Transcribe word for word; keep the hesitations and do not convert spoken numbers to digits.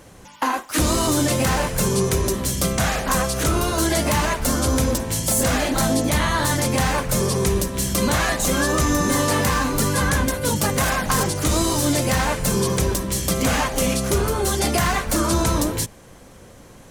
Aku negaraku, aku negaraku, sememangnya negaraku maju. Aku negaraku, di hatiku negaraku.